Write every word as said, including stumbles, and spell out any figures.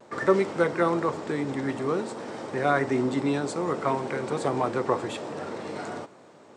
Academic background of the individuals, they are either engineers or accountants or some other profession.